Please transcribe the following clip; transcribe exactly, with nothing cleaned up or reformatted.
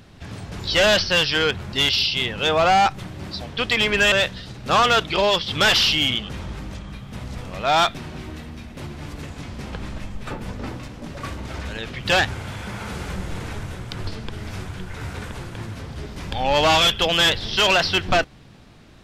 Yes, un jeu déchire. Et voilà, ils sont tous éliminés dans notre grosse machine. Voilà. Allez, putain. On va retourner sur la sulfate.